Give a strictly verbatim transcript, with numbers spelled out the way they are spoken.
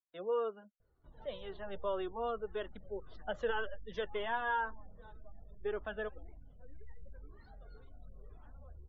Hollywood. Sim, eles vêm para Hollywood, ver tipo a cidade G T A, ver o fazer o...